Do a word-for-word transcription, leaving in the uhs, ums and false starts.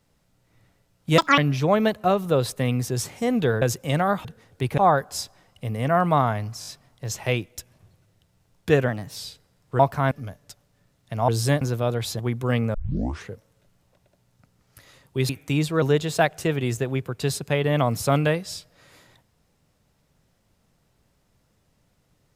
Yet our enjoyment of those things is hindered because in our because hearts and in our minds is hate, bitterness, all kindness, and all resentments of other sins. We bring the worship. We see these religious activities that we participate in on Sundays